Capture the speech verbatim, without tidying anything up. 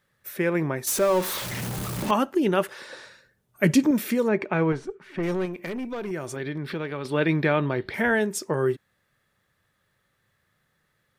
failing myself. Oddly enough, I didn't feel like I was failing anybody else. I didn't feel like I was letting down my parents or